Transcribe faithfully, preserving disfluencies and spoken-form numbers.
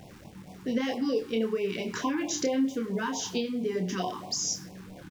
That would, in a way, encourage them to rush in their jobs.